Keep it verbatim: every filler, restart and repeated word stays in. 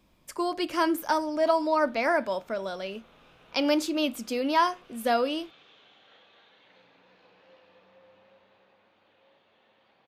School becomes a little more bearable for Lily. And when she meets Dunya, Zoe,